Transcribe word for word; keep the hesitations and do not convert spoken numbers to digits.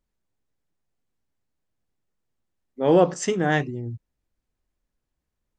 هو بسين عادي يعني.